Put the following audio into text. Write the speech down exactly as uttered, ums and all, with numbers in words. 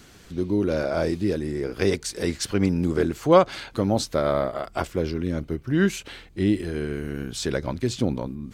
De Gaulle a, a aidé à les réex- à exprimer une nouvelle fois, commencent à, à flageoler un peu plus, et euh, c'est la grande question. Dans,